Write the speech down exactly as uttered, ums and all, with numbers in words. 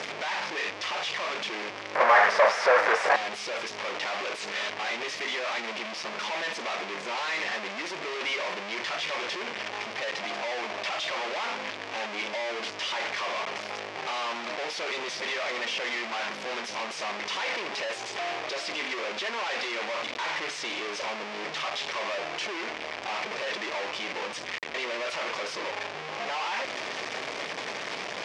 Backlit touch cover tool for Microsoft Surface and Surface Pro tablets. Uh, in this video, I'm going to give you some comments about the design and the usability of the new touch cover two compared to the old touch cover one and the old type cover. Um, also in this video, I'm going to show you my performance on some typing tests just to give you a general idea of what the accuracy is on the new touch cover two uh, compared to the old keyboards. Anyway, let's have a closer look. Now, I